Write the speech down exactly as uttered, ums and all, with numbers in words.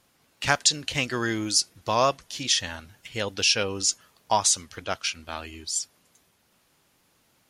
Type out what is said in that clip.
Captain Kangaroo's Bob Keeshan hailed the show's "awesome production values".